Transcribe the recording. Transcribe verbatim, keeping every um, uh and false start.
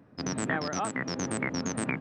Tower up.